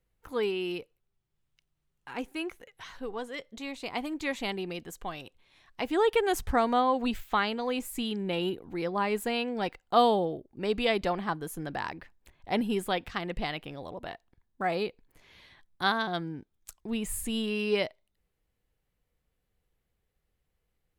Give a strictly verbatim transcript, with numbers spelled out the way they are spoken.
I think, who was it? Dear Shandy. I think Dear Shandy made this point. I feel like in this promo, we finally see Nate realizing, like, oh, maybe I don't have this in the bag. And he's, like, kind of panicking a little bit, right? Um, we see